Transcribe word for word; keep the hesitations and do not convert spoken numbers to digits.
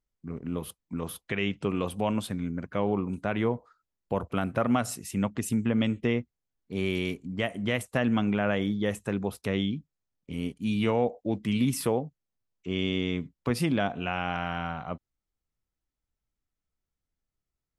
los, los créditos, los bonos en el mercado voluntario por plantar más, sino que simplemente eh, ya, ya está el manglar ahí, ya está el bosque ahí, eh, y yo utilizo, eh, pues sí, la, la